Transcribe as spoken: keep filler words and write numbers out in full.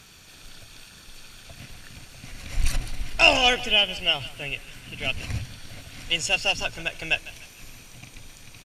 Oh, I ripped it out of his mouth. Dang it. He dropped it. Ian, stop, stop, stop. Come back, come back.